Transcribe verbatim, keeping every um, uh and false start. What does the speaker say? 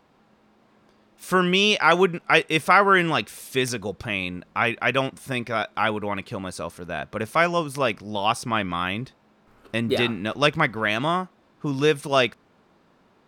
For me, I wouldn't. I if I were in like physical pain, I I don't think I, I would want to kill myself for that. But if I was like lost my mind and yeah. didn't know, like my grandma who lived like